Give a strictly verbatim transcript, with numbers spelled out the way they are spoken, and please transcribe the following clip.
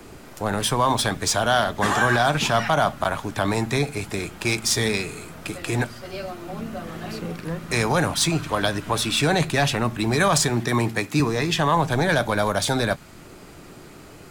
Bueno, eso vamos a empezar a controlar ya para, para justamente este, que se... Que, que no, ¿sería con multa con algo? Sí, claro. Eh, bueno, sí, con las disposiciones que haya, ¿no? Primero va a ser un tema inspectivo y ahí llamamos también a la colaboración de la